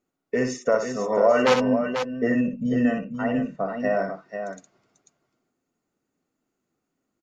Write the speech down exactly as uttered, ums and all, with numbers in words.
Ist das ist Rollen, Rollen in Ihnen einfacher?